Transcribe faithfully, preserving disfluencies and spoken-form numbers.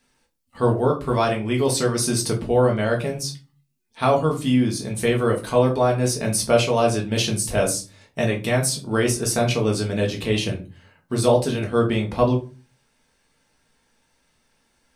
her work providing legal services to poor Americans, how her views in favor of colorblindness and specialized admissions tests and against race essentialism in education resulted in her being public